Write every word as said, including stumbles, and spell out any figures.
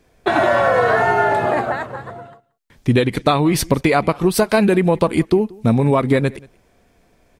Tidak diketahui seperti apa kerusakan dari motor itu, namun warganet